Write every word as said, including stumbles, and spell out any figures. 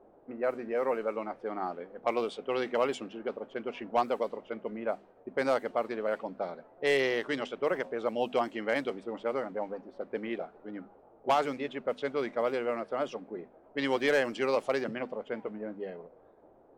miliardi di euro a livello nazionale, e parlo del settore dei cavalli, sono circa trecentocinquanta quattrocento mila, dipende da che parte li vai a contare, e quindi è un settore che pesa molto anche in Veneto, visto considerato che ne abbiamo ventisettemila, quindi quasi un dieci per cento dei cavalli a livello nazionale sono qui, quindi vuol dire un giro d'affari di almeno trecento milioni di euro.